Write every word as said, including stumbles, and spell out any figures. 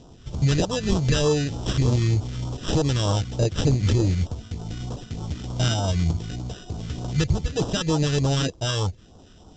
whenever you go to criminal activity, um, the people of Southern Illinois are